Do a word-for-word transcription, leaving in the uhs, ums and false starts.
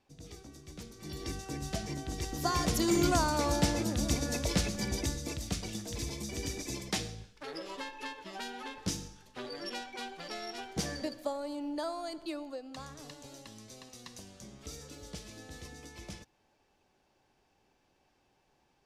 Far too long. Before you know it, you'll be mine.